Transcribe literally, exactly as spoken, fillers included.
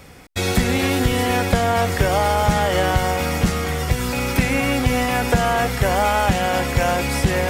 Ты не такая, ты не такая, как все.